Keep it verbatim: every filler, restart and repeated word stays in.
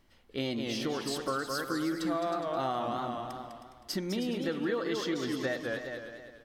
in, in short, short spurts, spurts for Utah. Um, to me, the real issue is that